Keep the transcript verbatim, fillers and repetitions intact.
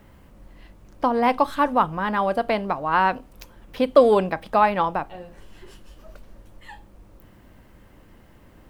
ตอนแรกก็คาดหวังมากนะว่าจะเป็นแบบว่าพี่ตูนกับพี่ก้อยเนาะแบบ